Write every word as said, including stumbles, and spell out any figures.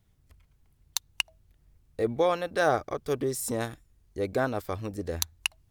Ebɔ no da a ɔtɔ do esia yɛ Ghana fahodzi da.